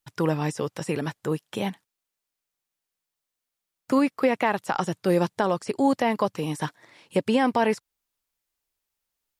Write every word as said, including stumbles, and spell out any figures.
tulevaisuutta silmät tuikkien. Tuikku ja Kärtsä asettuivat taloksi uuteen kotiinsa ja pian paris